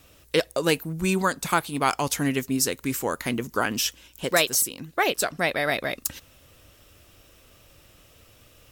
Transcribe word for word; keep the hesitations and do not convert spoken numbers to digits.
it, like, we weren't talking about alternative music before kind of grunge hits right. the scene. Right, so. right, right, right, right.